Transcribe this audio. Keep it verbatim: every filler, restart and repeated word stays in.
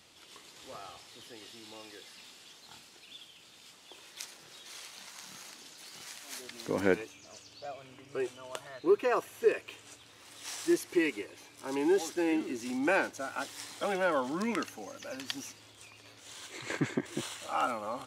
Wow, this thing is humongous. Go ahead. That one didn't even know what happened. Look how thick this pig is. I mean, this thing is immense. I, I, I don't even have a ruler for it. That is just, I don't know,